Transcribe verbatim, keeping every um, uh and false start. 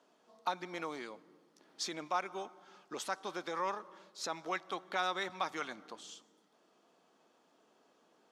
han disminuido. Sin embargo, los actos de terror se han vuelto cada vez más violentos.